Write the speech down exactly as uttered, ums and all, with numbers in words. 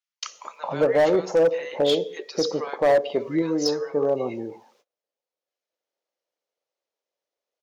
On the very first page, it describes the burial ceremony.